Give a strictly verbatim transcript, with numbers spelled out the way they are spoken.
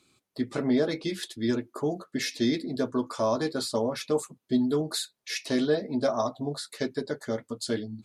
Die primäre Giftwirkung besteht in der Blockade der Sauerstoffbindungsstelle in der Atmungskette der Körperzellen.